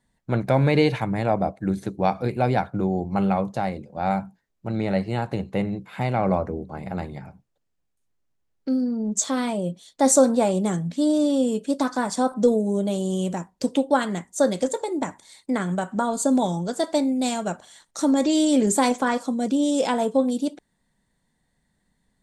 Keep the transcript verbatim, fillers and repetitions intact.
มันก็ไม่ได้ทำให้เราแบบรู้สึกว่าเอ้ยเราอยากดูมันเร้าใจหรือว่ามันมีอะไรที่น่าตื่นเต้นให้เรารอดูไหมอะไรอย่างเงี้ยครับอืมใช่แต่ส่วนใหญ่หนังที่พี่ตักอะชอบดูในแบบทุกๆวันอะส่วนใหญ่ก็จะเป็นแบบหนังแบบเบาสมองก็จะเป็นแนวแบบคอมเมดี้หรือไซไฟคอมเมดี้อะไรพวกนี้ที่